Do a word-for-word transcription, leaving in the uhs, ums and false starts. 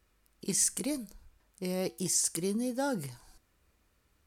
Iskrin. Det er Iskrin i dag.